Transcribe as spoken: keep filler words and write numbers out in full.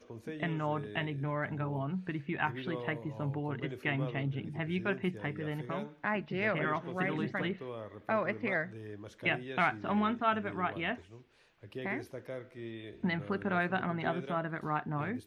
and nod and ignore it and go on. But if you actually take this on board, it's game changing. Have you got a piece of paper there, Nicole? I do. Tear off right loose leaf. Oh, it's here. Yeah. All right. So on one side of it, write yes. Okay. And then flip it over, and on the other side of it, write no.